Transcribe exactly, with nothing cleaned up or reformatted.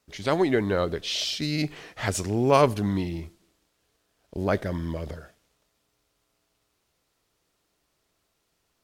She says, I want you to know that she has loved me like a mother.